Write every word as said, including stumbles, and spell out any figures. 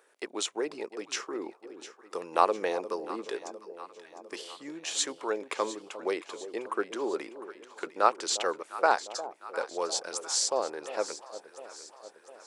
It was radiantly true, though not a man believed it. The huge superincumbent weight of incredulity could not disturb a fact that was as the sun in heaven.